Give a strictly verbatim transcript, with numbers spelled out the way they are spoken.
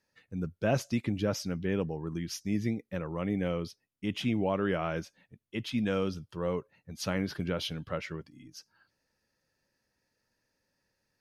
And the best decongestant available relieves sneezing and a runny nose, itchy, watery eyes, an itchy nose and throat, and sinus congestion and pressure with ease.